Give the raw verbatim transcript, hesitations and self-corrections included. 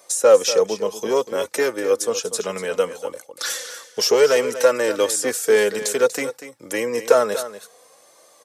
שר ושיעבוד מלכויות, מעכב ויהי רצון שיצא לנו מידם וכו'. הוא שואל האם ניתן להוסיף לתפילתי, ואם ניתן,